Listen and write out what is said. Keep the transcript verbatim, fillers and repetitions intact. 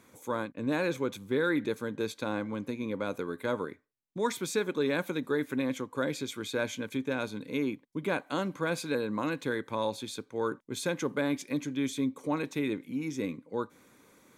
front, and that is what's very different this time when thinking about the recovery. More specifically, after the great financial crisis recession of two thousand eight, we got unprecedented monetary policy support with central banks introducing quantitative easing, or